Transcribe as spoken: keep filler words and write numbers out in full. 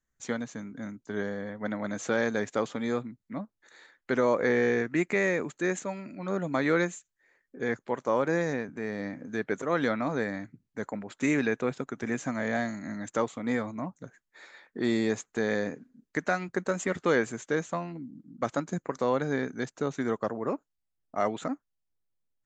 relaciones en- entre, bueno, Venezuela y Estados Unidos, ¿no? Pero eh, vi que ustedes son uno de los mayores eh, exportadores de, de- de petróleo, ¿no? De, de combustible, todo esto que utilizan allá en, en Estados Unidos, ¿no? Y este, ¿qué tan, qué tan cierto es? ¿Ustedes son bastantes exportadores de, de estos hidrocarburos a U S A?